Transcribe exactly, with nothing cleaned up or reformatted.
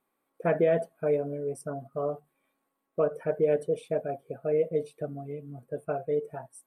طبیعت پیام‌رسان‌ها با طبیعت شبکه‌های اجتماعی متفاوت است.